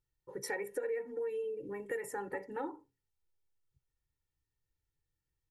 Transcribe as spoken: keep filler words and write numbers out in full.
escuchar historias muy, muy interesantes, ¿no?